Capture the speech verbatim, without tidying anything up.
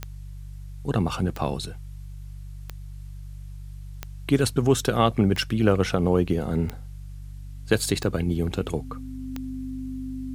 oder mache eine Pause. Geh das bewusste Atmen mit spielerischer Neugier an. Setz dich dabei nie unter Druck.